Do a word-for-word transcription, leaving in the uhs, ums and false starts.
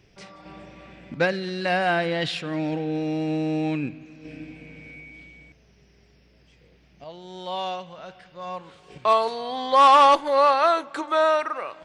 بل لا يشعرون. الله أكبر. الله أكبر.